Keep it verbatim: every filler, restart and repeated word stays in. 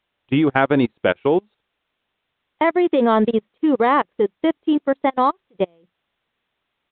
Do you have any specials? Everything on these two racks is fifteen percent off today.